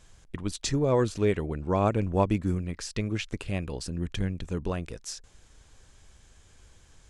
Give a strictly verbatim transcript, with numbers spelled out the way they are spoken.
It was two hours later when Rod and Wobbegong extinguished the candles and returned to their blankets.